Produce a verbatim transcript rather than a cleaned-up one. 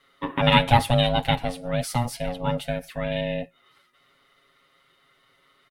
And I guess when you look at his recents, he has one, two, three...